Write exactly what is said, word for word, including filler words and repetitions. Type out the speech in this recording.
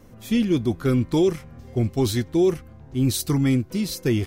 filho do cantor, compositor, instrumentista e